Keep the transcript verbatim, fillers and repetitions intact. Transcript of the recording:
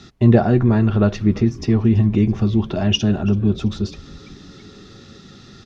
In der allgemeinen Relativitätstheorie hingegen versuchte Einstein alle Bezugssysteme.